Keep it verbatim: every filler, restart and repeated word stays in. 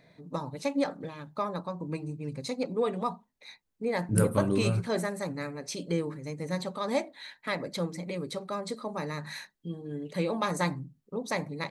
bỏ cái trách nhiệm là con là con của mình thì mình có trách nhiệm nuôi, đúng không? Nên là Dạ bất vâng, đúng kỳ rồi. cái thời gian rảnh nào là chị đều phải dành thời gian cho con hết. Hai vợ chồng sẽ đều phải trông con chứ không phải là ừm, thấy ông bà rảnh, lúc rảnh thì lại